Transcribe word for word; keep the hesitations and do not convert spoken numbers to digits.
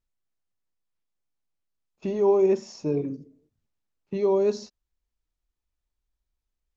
في او اس في او اس